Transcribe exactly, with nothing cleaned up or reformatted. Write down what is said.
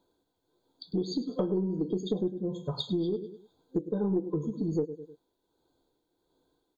Le site organise des questions-réponses par sujet et permet aux utilisateurs